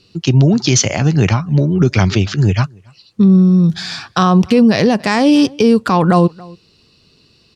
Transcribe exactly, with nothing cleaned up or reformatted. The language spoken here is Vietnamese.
Kim muốn chia sẻ với người đó, muốn được làm việc với người đó. Ừ. Um, Kim nghĩ là cái yêu cầu đầu